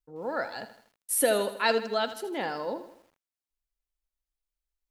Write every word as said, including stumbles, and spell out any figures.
Aurora. So I would love to know